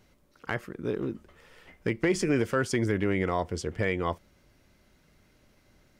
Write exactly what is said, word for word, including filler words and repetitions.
I like basically the first things they're doing in office are paying off